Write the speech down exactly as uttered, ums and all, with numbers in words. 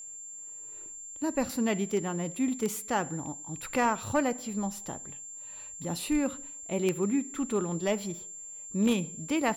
La personnalité d'un adulte est stable, en, en tout cas relativement stable. Bien sûr, elle évolue tout au long de la vie, mais dès la